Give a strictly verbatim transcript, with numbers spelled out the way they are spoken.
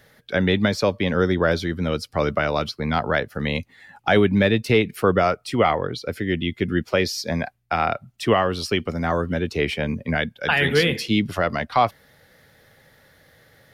I made myself be an early riser, even though it's probably biologically not right for me. I would meditate for about two hours. I figured you could replace an uh, two hours of sleep with an hour of meditation. You know, I'd, I'd drink agree. some tea before I have my coffee.